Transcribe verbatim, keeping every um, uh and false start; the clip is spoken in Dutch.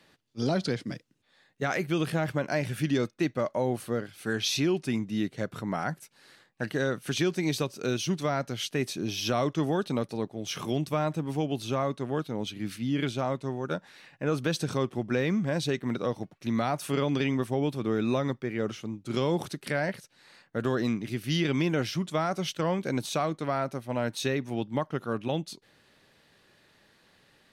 Luister even mee. Ja, ik wilde graag mijn eigen video tippen over verzilting die ik heb gemaakt. Kijk, uh, verzilting is dat uh, zoetwater steeds zouter wordt. En dat, dat ook ons grondwater bijvoorbeeld zouter wordt. En onze rivieren zouter worden. En dat is best een groot probleem. Hè? Zeker met het oog op klimaatverandering bijvoorbeeld. Waardoor je lange periodes van droogte krijgt. Waardoor in rivieren minder zoetwater stroomt. En het zoute water vanuit zee bijvoorbeeld makkelijker het land